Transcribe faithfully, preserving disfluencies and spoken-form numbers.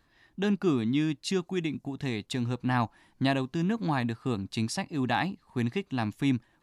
Đơn cử như chưa quy định cụ thể trường hợp nào nhà đầu tư nước ngoài được hưởng chính sách ưu đãi, khuyến khích làm phim